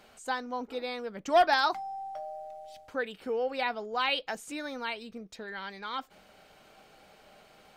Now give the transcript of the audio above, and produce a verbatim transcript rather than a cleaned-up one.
Sun won't get in. We have a doorbell. It's pretty cool. We have a light, a ceiling light you can turn on and off.